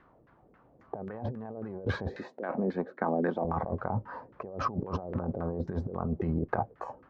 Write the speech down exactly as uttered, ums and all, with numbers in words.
També assenyala diverses cisternes excavades a la roca que va suposar datar des de l'antiguitat.